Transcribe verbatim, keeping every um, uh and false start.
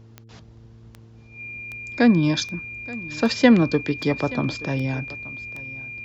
конечно совсем на тупике потом стоят